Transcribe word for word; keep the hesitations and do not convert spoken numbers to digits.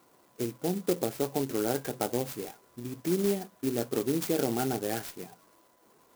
El Ponto pasó a controlar Capadocia, Bitinia y la provincia romana de Asia.